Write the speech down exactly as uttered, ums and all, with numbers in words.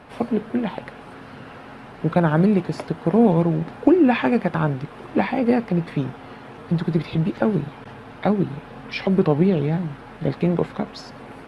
فضل كل حاجه، وكان عامل لك استقرار وكل حاجه كانت عندك، كل حاجه كانت فيه. انت كنت بتحبيه قوي قوي، مش حب طبيعي يعني، ده الكينج اوف كابس.